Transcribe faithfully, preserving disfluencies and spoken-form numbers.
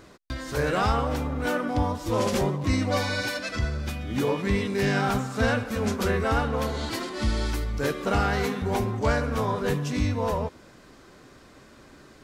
Será un hermoso motivo, yo vine a hacerte un regalo, te traigo un cuerno de chivo.